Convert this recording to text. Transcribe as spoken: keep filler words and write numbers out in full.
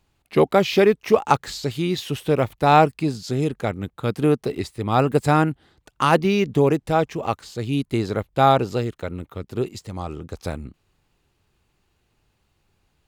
چوکا شرٕط چھُ اکھ صحیح سُستہٕ رفتار کِس ظٲہِر کرنہٕ خٲطرٕ تہِ استعمال گژھَان تہٕ آدی دھوریتھا چھُ اکھ صحیح تیز رفتار ظٲہِر کرنہٕ خٲطرٕ استعمال گژھَان۔